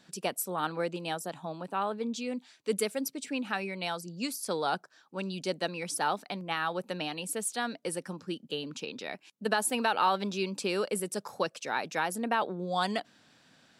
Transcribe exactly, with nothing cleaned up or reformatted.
to get salon-worthy nails at home with Olive and June, the difference between how your nails used to look when you did them yourself and now with the Mani system is a complete game changer. The best thing about Olive and June too is it's a quick dry. It dries in about one